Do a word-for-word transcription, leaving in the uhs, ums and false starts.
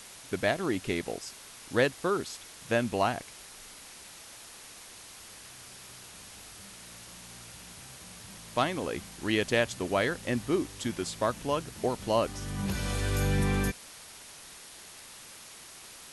The battery cables, red first, then black. Finally, reattach the wire and boot to the spark plug or plugs.